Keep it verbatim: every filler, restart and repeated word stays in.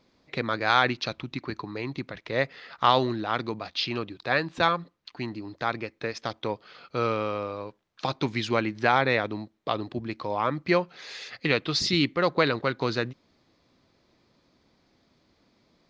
che magari c'ha tutti quei commenti perché ha un largo bacino di utenza, quindi un target è stato, uhm, fatto visualizzare ad un ad un pubblico ampio? E gli ho detto: "Sì, però quello è un qualcosa di"